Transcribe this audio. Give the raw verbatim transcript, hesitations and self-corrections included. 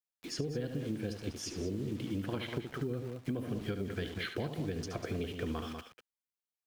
Wieso werden Investitionen in die Infrastruktur immer von irgendwelchen Sportevents abhängig gemacht?